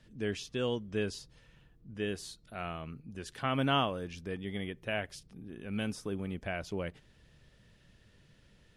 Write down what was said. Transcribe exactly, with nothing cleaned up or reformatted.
there's still this this um, this common knowledge that you're going to get taxed immensely when you pass away.